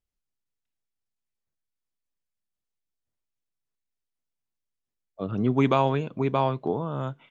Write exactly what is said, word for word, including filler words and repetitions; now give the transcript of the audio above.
Ờ, hình như Weibo ấy, Weibo của, ơ